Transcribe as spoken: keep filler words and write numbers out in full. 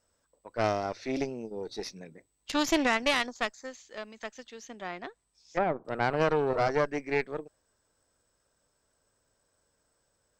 ఒక ఫీలింగ్ వచ్చేసిందండి. చూసిండ్రా అండి ఆయన సక్సెస్? మీ సక్సెస్ చూసిండ్రా ఆయన? నాన్నగారు రాజా ది గ్రేట్ వరకు